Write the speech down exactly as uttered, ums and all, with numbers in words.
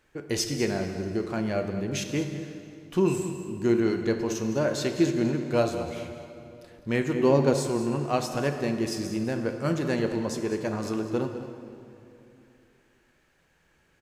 Eski Genel Müdürü Gökhan Yardım demiş ki, Tuz Gölü deposunda sekiz günlük gaz var. Mevcut doğalgaz sorununun arz talep dengesizliğinden ve önceden yapılması gereken hazırlıkların